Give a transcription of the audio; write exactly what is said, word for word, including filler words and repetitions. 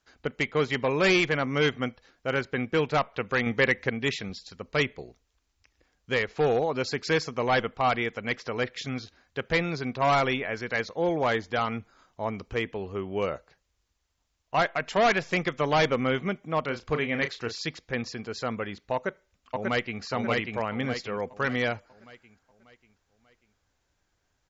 but because you believe in a movement that has been built up to bring better conditions to the people. Therefore, the success of the Labor Party at the next elections depends entirely, as it has always done, on the people who work. I, I try to think of the Labor movement not as putting an extra sixpence into somebody's pocket, or making somebody Prime Minister or Premier,